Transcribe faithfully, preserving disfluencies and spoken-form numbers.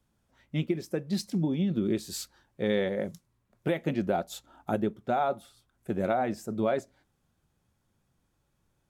em que ele está distribuindo esses é, pré-candidatos a deputados federais, estaduais,